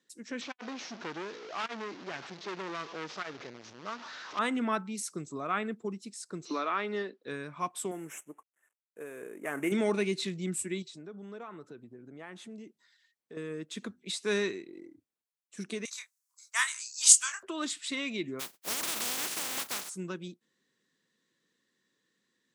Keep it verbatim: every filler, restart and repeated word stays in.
üç aşağı beş yukarı aynı, yani Türkiye'de olan olsaydık en azından aynı maddi sıkıntılar, aynı politik sıkıntılar, aynı e, hapsolmuşluk. E, yani benim orada geçirdiğim süre içinde bunları anlatabilirdim. Yani şimdi e, çıkıp işte Türkiye'deki, yani iş dönüp dolaşıp şeye geliyor. Aslında bir